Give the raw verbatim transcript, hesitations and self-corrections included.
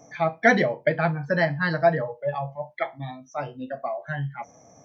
ครับก็เดี๋ยวไปตามนักแสดงให้แล้วก็เดี๋ยวไปเอาพ็อปกลับมาใส่ในกระเป๋าให้ครับ